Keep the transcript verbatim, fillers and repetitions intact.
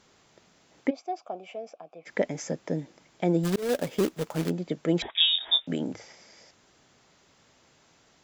Business conditions are difficult and uncertain, and the year ahead will continue to bring headwinds.